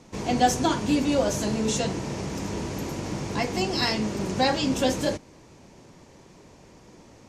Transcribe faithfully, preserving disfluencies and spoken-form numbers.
and does not give you a solution. I think I'm very interested